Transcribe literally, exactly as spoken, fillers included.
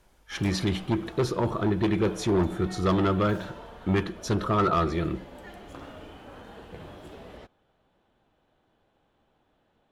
Schließlich gibt es auch eine Delegation für Zusammenarbeit mit Zentralasien.